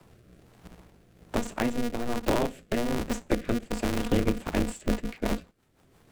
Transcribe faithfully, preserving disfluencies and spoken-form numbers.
Das Eisenbahner Dorf Elm ist bekannt für seine rege Vereinstätigkeit.